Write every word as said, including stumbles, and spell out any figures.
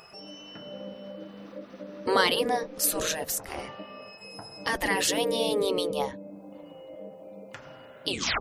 Марина Суржевская. Отражение не меня.